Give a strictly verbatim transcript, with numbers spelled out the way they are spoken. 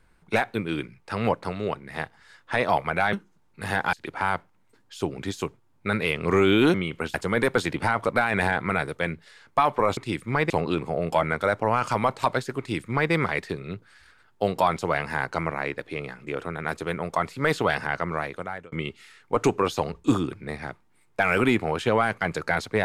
และอื่นๆทั้งหมดทั้งมวลนะฮะให้ออกมาได้นะฮะประสิทธิภาพสูงที่สุดนั่นเองหรือมีอาจจะไม่ได้ประสิทธิภาพก็ได้นะฮะมันอาจจะเป็นเป้า Positive ไม่ได้ของอื่นขององค์กรนั้นก็ได้เพราะว่าคำว่า Top Executive ไม่ได้หมายถึงองค์กรแสวงหากำไรแต่เพียงอย่างเดียวเท่านั้นอาจจะเป็นองค์กรที่ไม่แสวงหากำไรก็ได้โดยมีวัตถุประสงค์อื่นนะครับแต่อะไรก็ดีผมเชื่อว่าการจัดการทรัพยากร